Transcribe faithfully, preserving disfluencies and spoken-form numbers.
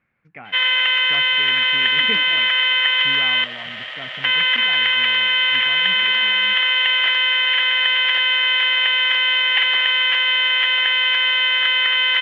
got sucked into this like two hour long discussion of this. You guys will be got into it here.